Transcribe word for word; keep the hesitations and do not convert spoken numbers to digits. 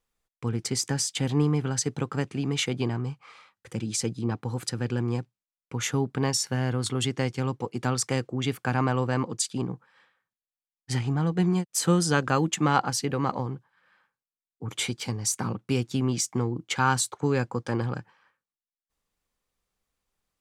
Policista s černými vlasy prokvetlými šedinami, který sedí na pohovce vedle mě, pošoupne své rozložité tělo po italské kůži v karamelovém odstínu. Zajímalo by mě, co za gauč má asi doma on. Určitě nestál pětimístnou částku jako tenhle.